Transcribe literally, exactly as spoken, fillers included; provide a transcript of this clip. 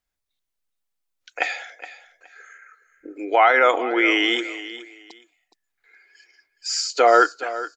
why don't we start